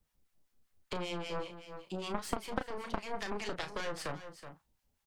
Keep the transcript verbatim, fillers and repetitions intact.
Eh, y no sé, siento que hay mucha gente también que le pasó eso.